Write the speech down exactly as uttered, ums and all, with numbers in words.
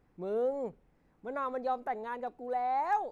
มึงมะนาวมันยอมแต่งงานกับกูแล้ว